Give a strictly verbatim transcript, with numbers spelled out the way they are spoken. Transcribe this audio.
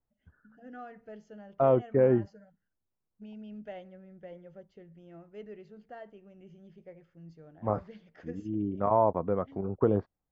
Non ho il personal Ah, trainer, ma ok. sono- mi, mi impegno, mi impegno, faccio il mio. Vedo i risultati, quindi significa che funziona e Ma va bene così. sì, no, vabbè, ma comunque le-